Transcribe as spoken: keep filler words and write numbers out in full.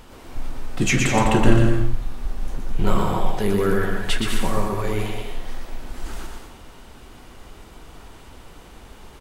Did you talk to them? No, they were too far away.